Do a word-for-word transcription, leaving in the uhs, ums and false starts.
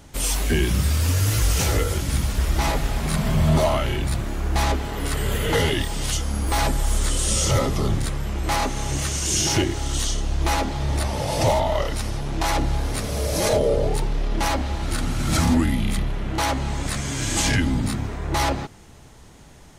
In ten, nine, eight, seven, six, five, four, three, two.